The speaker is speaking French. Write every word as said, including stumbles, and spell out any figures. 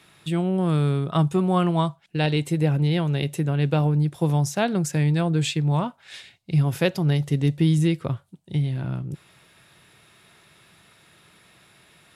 Euh, un peu moins loin. Là, l'été dernier, on a été dans les Baronnies provençales, donc c'est à une heure de chez moi. Et en fait, on a été dépaysés, quoi. Et... Euh...